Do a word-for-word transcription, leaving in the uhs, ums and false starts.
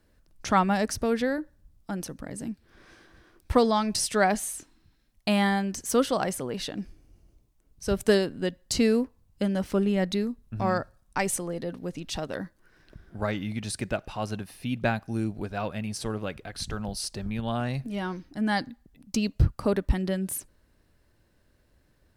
Trauma exposure, unsurprising. Prolonged stress, and social isolation. So if the, the two in the folie à deux mm-hmm. are isolated with each other. Right. You could just get that positive feedback loop without any sort of like external stimuli. Yeah. And that deep codependence.